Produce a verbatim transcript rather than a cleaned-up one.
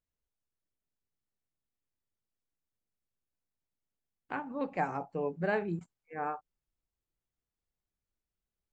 Avvocato, bravissima.